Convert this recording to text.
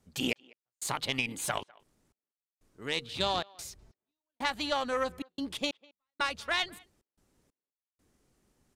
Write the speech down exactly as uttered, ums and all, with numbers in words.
Dear, such an insult. Rejoice. Have the honor of being king, my trans-